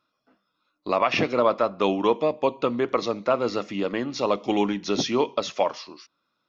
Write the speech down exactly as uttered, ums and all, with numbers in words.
La baixa gravetat d'Europa pot també presentar desafiaments a la colonització esforços.